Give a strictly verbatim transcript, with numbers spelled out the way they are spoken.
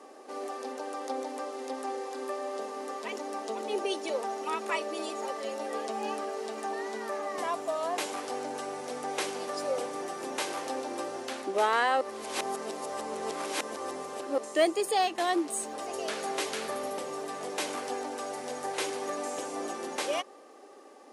Ay, konting video. Mga five minutes o three minutes. Tapos, picture. Wow! twenty seconds.